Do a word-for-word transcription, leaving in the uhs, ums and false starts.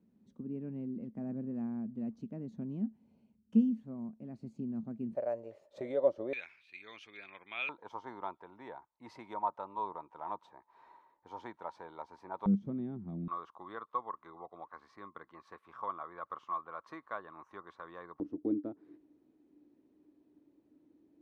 descubrieron el, el cadáver de la, de la chica, de Sonia. ¿Qué hizo el asesino, Joaquín Ferrándiz? Siguió con su vida, siguió con su vida normal, eso sí, durante el día, y siguió matando durante la noche. Eso sí, tras el asesinato de Sonia, aún no descubierto, porque hubo, como casi siempre, quien se fijó en la vida personal de la chica y anunció que se había ido por su cuenta.